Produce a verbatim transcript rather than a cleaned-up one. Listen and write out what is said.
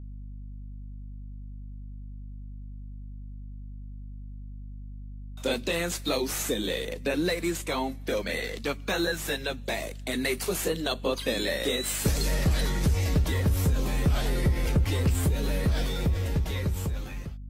The dance flow silly, the ladies gon' feel me. The fellas in the back, and they twisting up a filly. Get silly, get silly, get silly.